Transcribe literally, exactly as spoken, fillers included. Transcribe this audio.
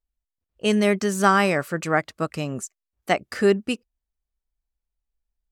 in their desire for direct bookings that could be